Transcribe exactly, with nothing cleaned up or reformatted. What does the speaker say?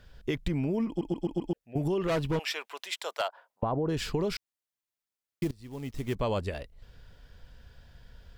একটি মূল মুঘল রাজবংশের প্রতিষ্ঠাতা বাবরের ষোড়শ জীবনী থেকে পাওয়া যায়।